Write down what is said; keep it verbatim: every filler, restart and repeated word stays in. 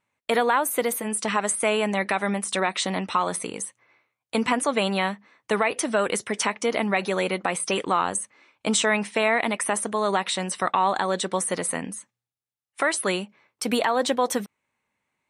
It allows citizens to have a say in their government's direction and policies. In Pennsylvania, the right to vote is protected and regulated by state laws, ensuring fair and accessible elections for all eligible citizens. Firstly, to be eligible to vote,